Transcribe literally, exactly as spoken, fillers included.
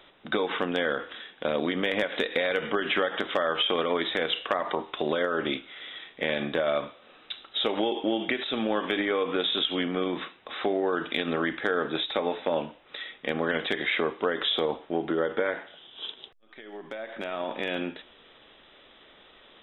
go from there. Uh, we may have to add a bridge rectifier so it always has proper polarity, and uh, so we'll, we'll get some more video of this as we move forward in the repair of this telephone, and we're going to take a short break, so we'll be right back. Okay, we're back now, and